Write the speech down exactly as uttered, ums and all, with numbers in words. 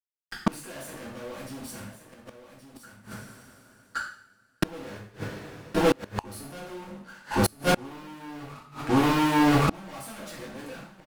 उसका ऐसा करता है वो अजीब सा सुनता तो